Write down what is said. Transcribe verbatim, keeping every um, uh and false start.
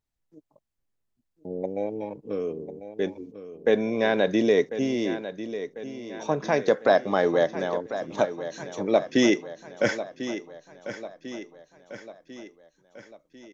อ๋อเออเป็นเป็นงานอดิเรกที่ค่อนข้างจะแปลกใหม่แหวกแนวสำหรับสำหรับพี่สำหรับพี่สำหรับพี่สำหรับพี่